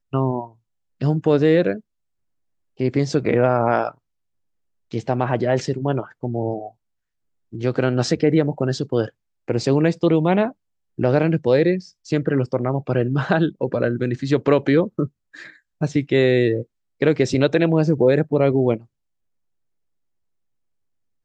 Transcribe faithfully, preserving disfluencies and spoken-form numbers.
No, es un poder que pienso que va, que está más allá del ser humano. Es como, yo creo, no sé qué haríamos con ese poder, pero según la historia humana, los grandes poderes siempre los tornamos para el mal o para el beneficio propio. Así que creo que si no tenemos ese poder es por algo bueno.